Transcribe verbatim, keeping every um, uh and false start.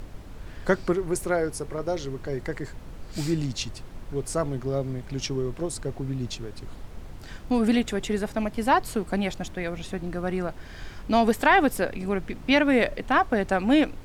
Как выстраиваются продажи ВК и как их увеличить? Вот самый главный ключевой вопрос, как увеличивать их. Ну, увеличивать через автоматизацию, конечно, что я уже сегодня говорила. Но выстраиваться, я говорю, первые этапы, это мы